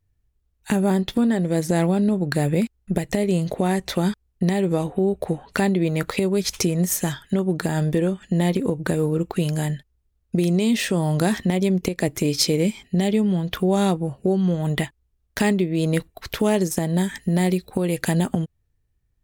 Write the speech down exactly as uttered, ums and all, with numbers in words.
Abantu boona nibazaarwa n'obugabe batari nkwatwa nari bahuuku kandi baine kuheebwa ekitiinisa n'obugambiro nari obugabe burikwingana. Baine enshonga nari emiteekateekere nari omuntu waabo w'omunda kandi baine kutwarizana nari kworekana omu